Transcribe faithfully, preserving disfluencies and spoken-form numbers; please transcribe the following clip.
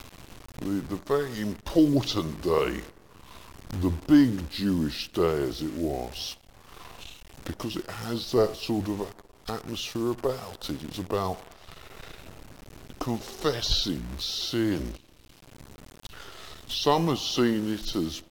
the, the very important day, the big Jewish day as it was, because it has that sort of atmosphere about it. It's about confessing sin. Some have seen it as